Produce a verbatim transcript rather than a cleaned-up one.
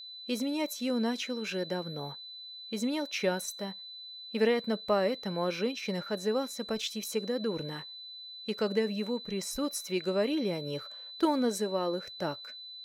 Изменять Ю начал уже давно. Изменял часто, и, вероятно, поэтому о женщинах отзывался почти всегда дурно. И когда в его присутствии говорили о них, то он называл их так.